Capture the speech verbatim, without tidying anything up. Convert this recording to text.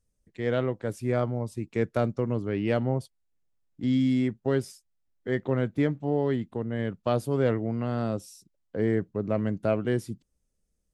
qué era lo que hacíamos y qué tanto nos veíamos. Y pues eh, con el tiempo y con el paso de algunas eh, pues lamentables